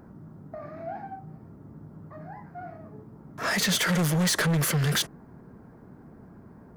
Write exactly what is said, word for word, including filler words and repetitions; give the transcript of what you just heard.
I just heard a voice coming from next